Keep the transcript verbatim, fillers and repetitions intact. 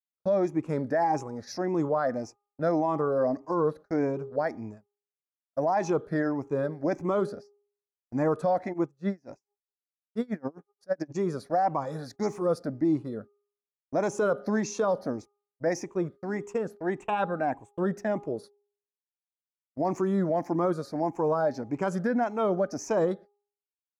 clothes became dazzling, extremely white, as no launderer on earth could whiten them. Elijah appeared with them with Moses, and they were talking with Jesus. Peter said to Jesus, "Rabbi, it is good for us to be here. Let us set up three shelters, basically three tents, three tabernacles, three temples. One for you, one for Moses, and one for Elijah." Because he did not know what to say,